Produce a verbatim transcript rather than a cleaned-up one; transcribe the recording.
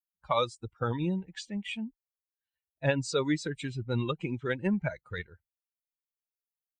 caused the Permian extinction. And so researchers have been looking for an impact crater.